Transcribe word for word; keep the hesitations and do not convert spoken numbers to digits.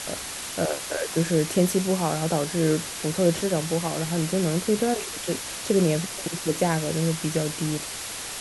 呃呃，就是天气不好，然后导致骨头的质量不好，然后你就能推断这这个年份的价格就是比较低。